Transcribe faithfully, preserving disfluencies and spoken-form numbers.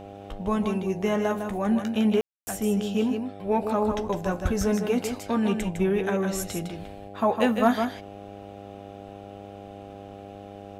bonding with their loved one ended, seeing him walk out of the prison gate only to be rearrested. However,